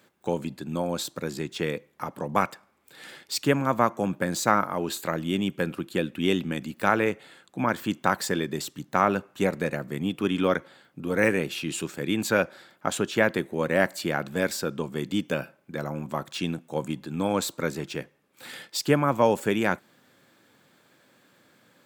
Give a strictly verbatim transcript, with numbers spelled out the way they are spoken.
covid nouăsprezece aprobat. Schema va compensa australienii pentru cheltuieli medicale, cum ar fi taxele de spital, pierderea veniturilor, durere și suferință asociate cu o reacție adversă dovedită de la un vaccin covid nouăsprezece. Schema va oferi